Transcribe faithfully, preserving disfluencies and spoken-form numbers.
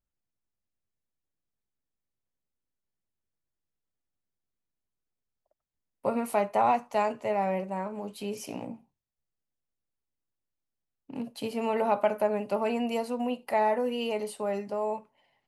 Pues me falta bastante, la verdad, muchísimo. Muchísimo. Los apartamentos hoy en día son muy caros y el sueldo